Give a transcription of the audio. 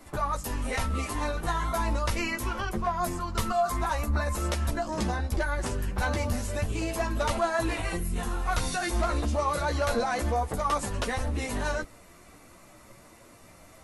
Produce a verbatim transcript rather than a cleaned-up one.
Cause can't be held down by no evil force. So the most I bless, the woman curse. Knowledge is the key and the world is under control of your life, of course. Can't be held